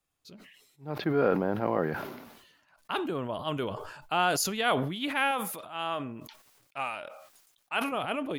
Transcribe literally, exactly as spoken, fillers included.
Not too bad, man. How are you? I'm doing well. I'm doing well. Uh, so yeah, we have. Um, uh, I don't know. I don't know